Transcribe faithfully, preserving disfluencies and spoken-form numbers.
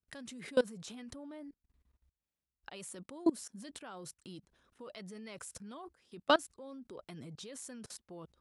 Can't you hear the gentleman? I suppose the trout ate, for at the next knock he passed on to an adjacent spot.